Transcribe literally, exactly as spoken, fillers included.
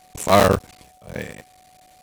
fire. Uh,